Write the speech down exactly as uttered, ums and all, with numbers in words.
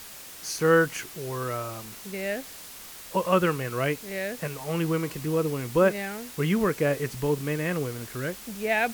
Serge were um, yes. other men, right? Yes. And only women can do other women. But yeah. where you work at, it's both men and women, correct? Yeah,